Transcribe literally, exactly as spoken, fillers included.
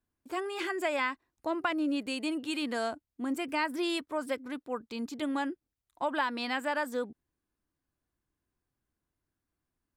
बिथांनि हान्जाया कम्पानिनि दैदेनगिरिनो मोनसे गाज्रि प्रजेक्ट रिपर्ट दिन्थिदोंमोन, अब्ला मेनेजारआ जोबोद